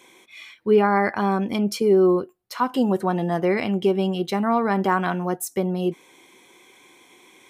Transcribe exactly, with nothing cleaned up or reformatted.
We are um, into talking with one another and giving a general rundown on what's been made